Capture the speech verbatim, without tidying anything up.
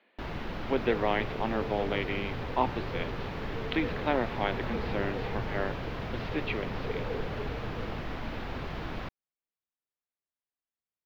Would the Right Honourable Lady opposite please clarify the concerns for her constituency?